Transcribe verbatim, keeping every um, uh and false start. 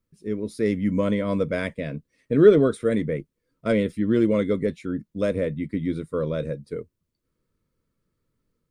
It will save you money on the back end. And it really works for any bait. I mean, if you really want to go get your lead head, you could use it for a lead head too.